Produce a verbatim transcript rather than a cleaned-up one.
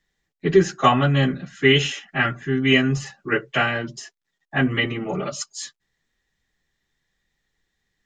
It is common in fish, amphibians, reptiles, and many molluscs.